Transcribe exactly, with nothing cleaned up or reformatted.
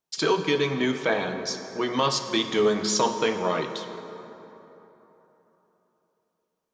Still getting new fans. We must be doing something right.